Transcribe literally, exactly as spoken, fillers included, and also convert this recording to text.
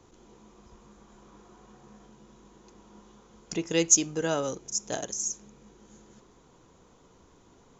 прекрати бравл старс